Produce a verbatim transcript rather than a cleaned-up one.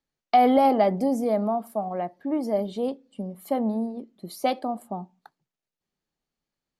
Elle est la deuxième enfant la plus âgée d'une famille de sept enfants.